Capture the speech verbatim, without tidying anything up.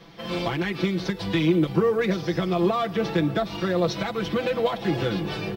By nineteen sixteen, the brewery has become the largest industrial establishment in Washington.